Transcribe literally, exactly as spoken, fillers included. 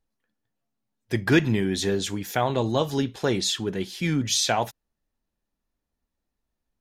The good news is we found a lovely place with a huge south